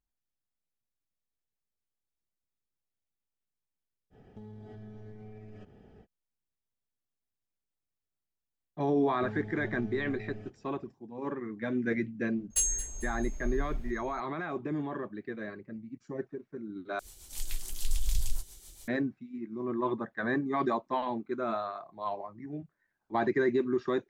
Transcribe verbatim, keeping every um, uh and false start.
هو على فكرة كان بيعمل حتة سلطة خضار جامدة جدا. يعني كان يقعد هو عملها قدامي مرة قبل كده، يعني كان بيجيب شوية فلفل كمان في اللون الأخضر، كمان يقعد يقطعهم كده مع بعضيهم، وبعد كده يجيب له شوية